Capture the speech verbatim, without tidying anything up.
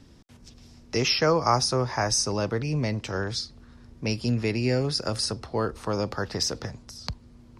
This show also has celebrity mentors making videos of support for the participants.